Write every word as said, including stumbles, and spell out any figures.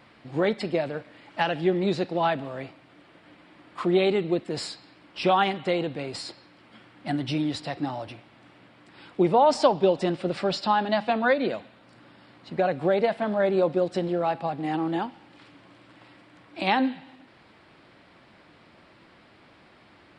great together out of your music library, created with this giant database and the Genius technology. We've also built in, for the first time, an F M radio. So you've got a great F M radio built into your iPod Nano now. And